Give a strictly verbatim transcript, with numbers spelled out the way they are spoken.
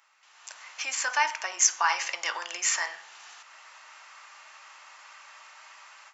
He is survived by his wife and their only son.